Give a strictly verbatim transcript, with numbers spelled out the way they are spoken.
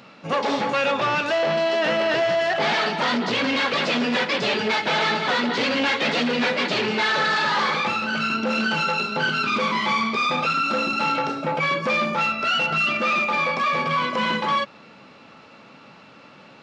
ऊपर वाले जिन्नत जिन्नत जिन्नत जिन्नत जिन्नत जिन्नत